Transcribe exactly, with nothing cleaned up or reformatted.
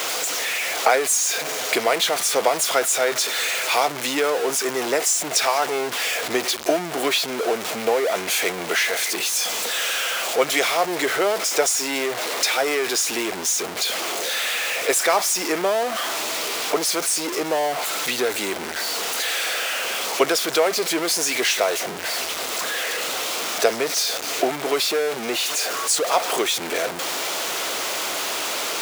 Als Gemeinschaftsverbandsfreizeit haben wir uns in den letzten Tagen mit Umbrüchen und Neuanfängen beschäftigt. Und wir haben gehört, dass sie Teil des Lebens sind. Es gab sie immer und es wird sie immer wieder geben. Und das bedeutet, wir müssen sie gestalten, damit Umbrüche nicht zu Abbrüchen werden.